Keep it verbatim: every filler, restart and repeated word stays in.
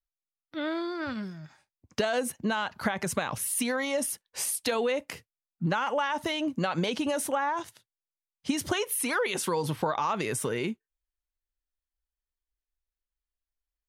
Mm. Does not crack a smile. Serious, stoic, not laughing, not making us laugh. He's played serious roles before, obviously.